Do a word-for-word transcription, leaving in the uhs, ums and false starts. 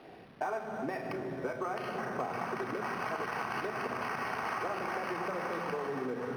Alice Met, is that right? Class. Is it Miss? Miss? Well, I think that is so acceptable in the